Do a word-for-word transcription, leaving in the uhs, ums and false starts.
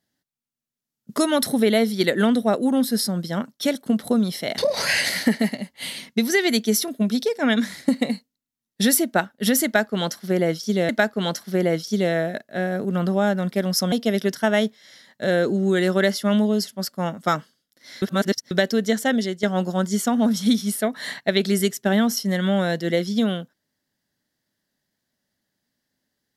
Comment trouver la ville, l'endroit où l'on se sent bien? Quel compromis faire? Mais vous avez des questions compliquées quand même. Je sais pas, je sais pas comment trouver la ville, je sais pas comment trouver la ville euh, ou l'endroit dans lequel on s'en met qu'avec le travail euh, ou les relations amoureuses. Je pense qu'en, enfin, c'est bateau de dire ça, mais j'allais dire en grandissant, en vieillissant, avec les expériences finalement euh, de la vie, on